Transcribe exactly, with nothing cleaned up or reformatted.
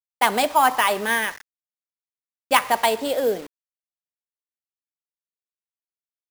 แต่ไม่พอใจมากอยากจะไปที่อื่น